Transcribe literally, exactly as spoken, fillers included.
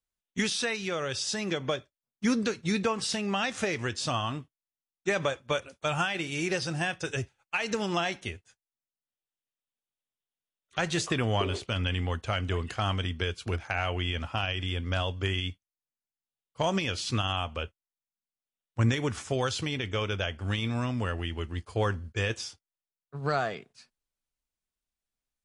You say you're a singer, but you do, you don't sing my favorite song. Yeah, but but but Heidi, he doesn't have to. I don't like it. I just didn't want to spend any more time doing comedy bits with Howie and Heidi and Mel B. Call me a snob, but when they would force me to go to that green room where we would record bits. Right.